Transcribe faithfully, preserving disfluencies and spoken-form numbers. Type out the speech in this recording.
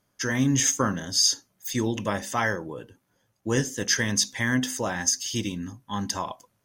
Strange furnace, fueled by firewood, with a transparent flask heating on top.